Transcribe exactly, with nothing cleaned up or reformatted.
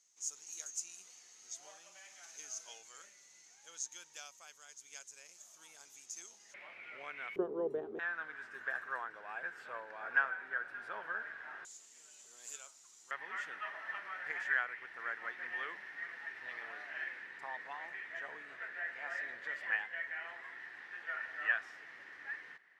So the E R T this morning is over. It was a good uh, five rides we got today. Three on V two. One uh, front row Batman. And then we just did back row on Goliath. So uh, now that the E R T is over, we're going to hit up Revolution. Patriotic with the red, white, and blue. Hanging with Tall Paul, Joey, Cassie, and just Matt. Yes.